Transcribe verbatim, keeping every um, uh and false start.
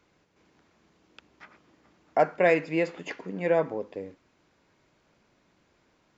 отправить весточку не работает